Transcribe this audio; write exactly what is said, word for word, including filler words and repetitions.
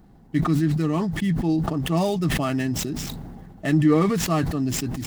Because if the wrong people control the finances and do oversight on the city's